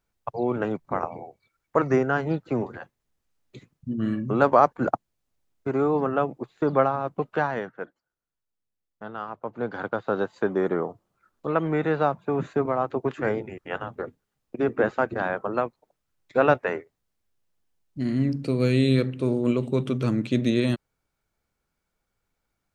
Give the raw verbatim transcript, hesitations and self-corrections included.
हो नहीं पड़ा हो, पर देना ही क्यों है? हम्म। मतलब आप ला रहे हो, मतलब उससे बड़ा तो क्या है फिर? है ना, आप अपने घर का सदस्य दे रहे हो, मतलब मेरे हिसाब से उससे बड़ा तो कुछ है ही नहीं, है ना फिर? ये पैसा क्या है, मतलब गलत है ये। हम्म, तो वही, अब तो उन लोग को तो धमकी दिए हैं।